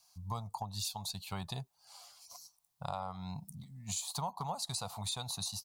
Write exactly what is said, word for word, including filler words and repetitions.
bonnes conditions de sécurité. Euh, justement, comment est-ce que ça fonctionne ce système